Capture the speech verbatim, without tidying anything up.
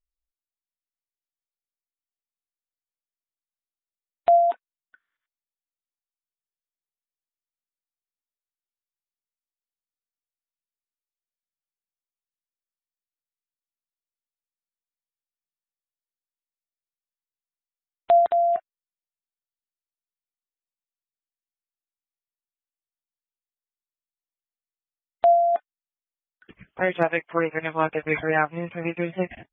Fire traffic, forty-three block at Victory Avenue, three three six.